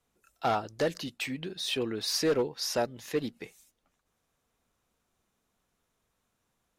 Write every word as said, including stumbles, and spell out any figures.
à d'altitude sur le Cerro San Felipe.